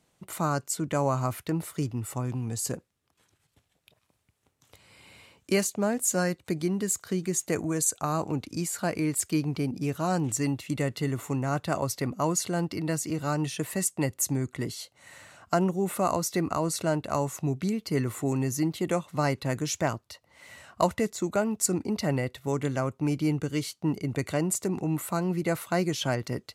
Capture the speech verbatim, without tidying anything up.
Pfad zu dauerhaftem Frieden folgen müsse. Erstmals seit Beginn des Krieges der U S A und Israels gegen den Iran sind wieder Telefonate aus dem Ausland in das iranische Festnetz möglich. Anrufe aus dem Ausland auf Mobiltelefone sind jedoch weiter gesperrt. Auch der Zugang zum Internet wurde laut Medienberichten in begrenztem Umfang wieder freigeschaltet.